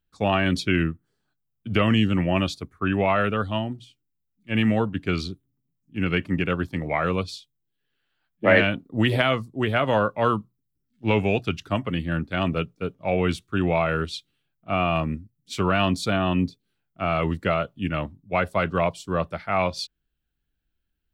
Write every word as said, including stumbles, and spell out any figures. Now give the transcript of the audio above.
clients who don't even want us to pre-wire their homes anymore because, you know, they can get everything wireless. Right. And we have we have our, our low voltage company here in town that that always pre-wires um, surround sound. Uh, we've got, you know, Wi-Fi drops throughout the house.